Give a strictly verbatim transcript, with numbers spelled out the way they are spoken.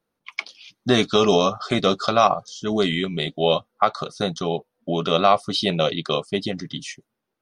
内格罗黑德克纳是位于美国阿肯色州伍德拉夫县的一个非建制地区。